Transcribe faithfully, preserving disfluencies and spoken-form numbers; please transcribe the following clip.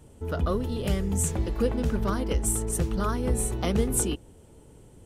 for O E Ms, equipment providers, suppliers, M N C.